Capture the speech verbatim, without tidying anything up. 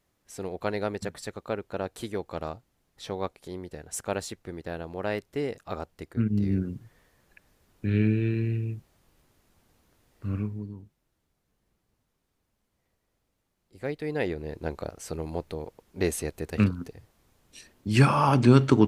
そのお金がめちゃくちゃかかるから企業から奨学金みたいなスカラシップみたいなのもらえて上がっていくうっていう。ん。ええ、なるほど。意外といないよね、なんかその元レースやってたうん。人って。いやー、出会ったこ